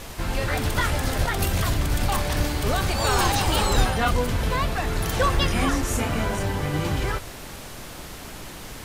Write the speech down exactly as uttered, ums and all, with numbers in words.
Rocket barrage. Double. Sniper. Don't get ten seconds.